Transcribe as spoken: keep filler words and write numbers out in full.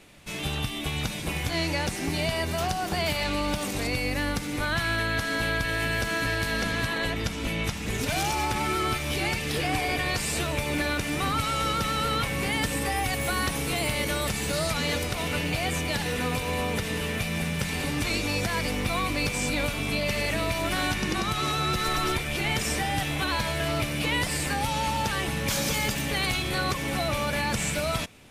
Tengas miedo de volver a amar. Lo que quieras un amor que sepa que no soy algo que escaló. Con dignidad y convicción quiero un amor que sepa lo que soy, que tengo corazón.